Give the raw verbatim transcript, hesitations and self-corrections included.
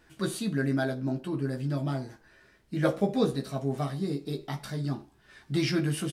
Possible les malades mentaux de la vie normale. Il leur propose des travaux variés et attrayants, des jeux de société.